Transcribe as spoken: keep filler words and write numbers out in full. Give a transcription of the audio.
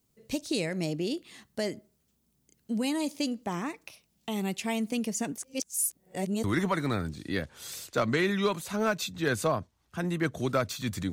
pickier maybe, but when I think back and I try and think of something. 왜 이렇게 빨리 끝나는지. 예. 자, 메일 유업 상하 치즈에서 한 입에 고다 치즈 드리고